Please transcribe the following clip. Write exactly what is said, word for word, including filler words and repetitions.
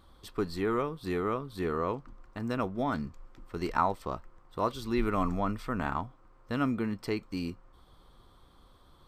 just put zero, zero, zero, and then a one for the alpha. So I'll just leave it on one for now. Then I'm going to take the